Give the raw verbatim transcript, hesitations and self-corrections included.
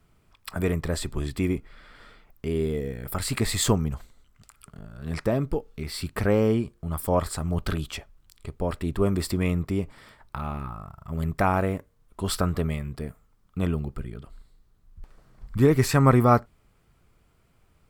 avere interessi positivi e far sì che si sommino eh, nel tempo e si crei una forza motrice che porti i tuoi investimenti a aumentare costantemente nel lungo periodo. Direi che siamo arrivati